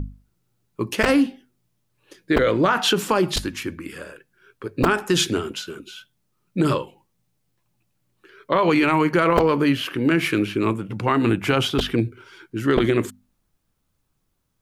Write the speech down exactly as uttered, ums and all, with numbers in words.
Okay? There are lots of fights that should be had, but not this nonsense. No. Oh, well, you know, we got all of these commissions. You know, the Department of Justice can, is really going to